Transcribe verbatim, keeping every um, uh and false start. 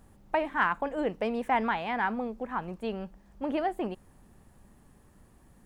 ไปหาคนอื่นไปมีแฟนใหม่อะนะมึงกูถามจริงๆมึงคิดว่าสิ่ง